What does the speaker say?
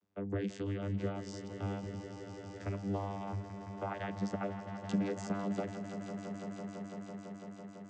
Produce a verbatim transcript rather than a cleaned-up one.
a racially unjust um, kind of law. I, I just, I, to me it sounds like